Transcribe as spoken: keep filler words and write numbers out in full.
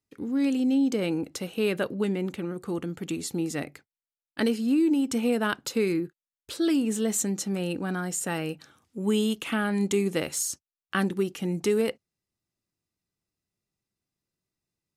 really needing to hear that women can record and produce music. And if you need to hear that too, please listen to me when I say we can do this, and we can do it